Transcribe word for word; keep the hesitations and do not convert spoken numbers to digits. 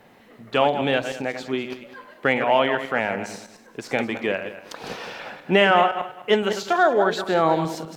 Don't miss next week. Bring all your friends. It's going to be good. Now, in the Star Wars films,